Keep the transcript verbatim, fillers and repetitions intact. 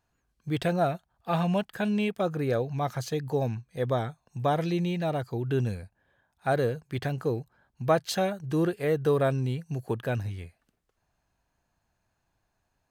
बिथाङा अहमद खाननि पागरियाव माखासे गम एबा बार्लिनि नाराखौ दोनो आरो बिथांखौ बादशाह दुर-ए-दौराननि मुकुट गानहोयो।